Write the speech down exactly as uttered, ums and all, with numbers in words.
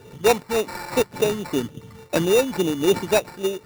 one point six engine, and the engine in this is actually